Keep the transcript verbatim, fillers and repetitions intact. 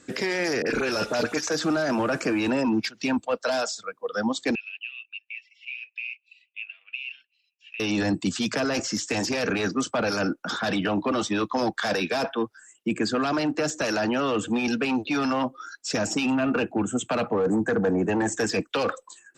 Hay que relatar que esta es una demora que viene de mucho tiempo atrás. Recordemos que en el año dos mil diecisiete, en abril, se identifica la existencia de riesgos para el jarillón conocido como caregato y que solamente hasta el año dos mil veintiuno se asignan recursos para poder intervenir en este sector.